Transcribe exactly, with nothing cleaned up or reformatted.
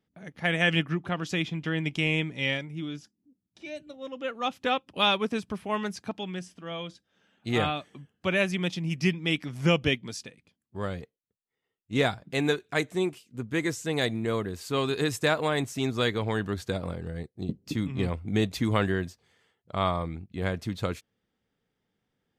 uh, kind of having a group conversation during the game, and he was getting a little bit roughed up uh, with his performance, a couple missed throws. Yeah. Uh, but as you mentioned, he didn't make the big mistake. Right. Yeah, and the I think the biggest thing I noticed, so the, his stat line seems like a Hornibrook stat line, right? Two, mm-hmm. you know, mid two hundreds. Um, you had two touchdowns.